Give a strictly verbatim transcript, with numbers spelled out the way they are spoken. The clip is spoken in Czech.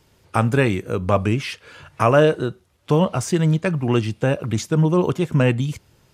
Andrej Babiš, ale to asi není tak důležité. Když jste mluvil o těch médiích,